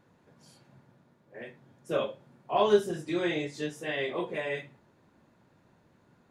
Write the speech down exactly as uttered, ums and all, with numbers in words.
Right? So all this is doing is just saying, okay,